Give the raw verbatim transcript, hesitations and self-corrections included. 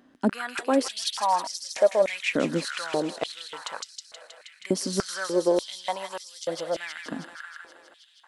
Again, twice in this poem is the triple nature of the storm exerted to. This is observable in many of the regions of America.